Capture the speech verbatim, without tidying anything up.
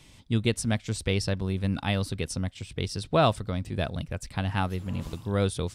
You'll get some extra space, I believe, and I also get some extra space as well for going through that link. That's kind of how they've been able to grow so